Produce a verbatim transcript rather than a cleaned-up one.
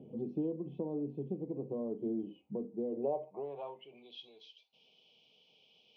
disabled some of the certificate authorities, but they're not grayed out in this list.